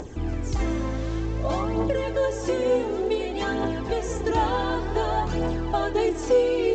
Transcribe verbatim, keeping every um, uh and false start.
Он пригласил меня без страха подойти.